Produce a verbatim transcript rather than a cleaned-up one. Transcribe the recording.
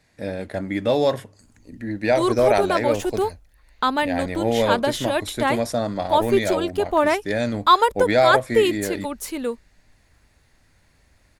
آه، كان بيدور، بي- بيعرف يدور على اللعيبة দুর্ঘটনাবশত وياخدها. আমার يعني নতুন هو لو সাদা تسمع قصته শার্টটায় مثلا مع কফি রوني أو চলকে مع পড়ায় كريستيانو আমার তো وبيعرف কাঁদতে ي... ইচ্ছে ي... করছিল।